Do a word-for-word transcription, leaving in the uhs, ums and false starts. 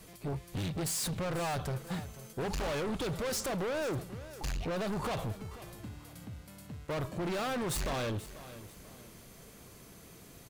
Esse super rata. Opa, uite, pe ăsta, bă! L-a dat cu capul. Parcurianu style.